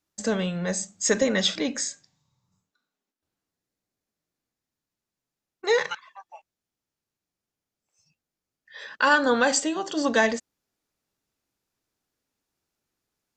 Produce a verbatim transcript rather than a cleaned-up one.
também, mas você tem Netflix? Ah, não, mas tem outros lugares.